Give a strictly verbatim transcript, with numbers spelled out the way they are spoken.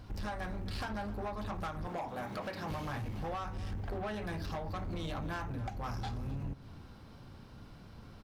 ถ้างั้นถ้างั้นกูว่าก็ทำตามเขาบอกแหละก็ไปทำมาใหม่เพราะว่ากูว่ายังไงเขาก็มีอำนาจเหนือกว่า